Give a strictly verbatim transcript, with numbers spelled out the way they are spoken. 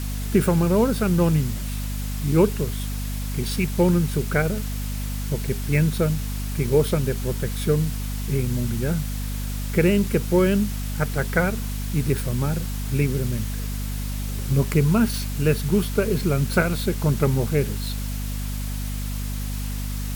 Difamadores anónimos y otros que sí ponen su cara o que piensan que gozan de protección e inmunidad, creen que pueden atacar y difamar libremente. Lo que más les gusta es lanzarse contra mujeres.